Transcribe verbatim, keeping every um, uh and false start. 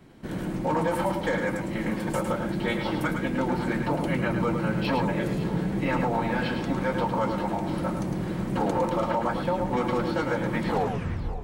One of the first élèves qui a équipé une newsletter, une bonne journée et un bon voyage si vous êtes en correspondance. Pour votre information, votre seul réseau.